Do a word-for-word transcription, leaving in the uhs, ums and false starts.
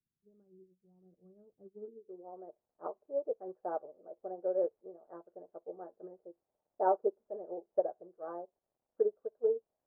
when I use walnut oil. I will use a walnut salkit if I'm traveling. Like when I go to, you know, Africa in a couple months, I'm going to take salkit and it will set up and dry pretty quickly.